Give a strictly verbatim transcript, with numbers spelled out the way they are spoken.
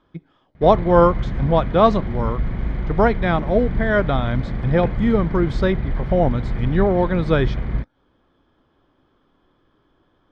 what works and what doesn't work, to break down old paradigms and help you improve safety performance in your organization.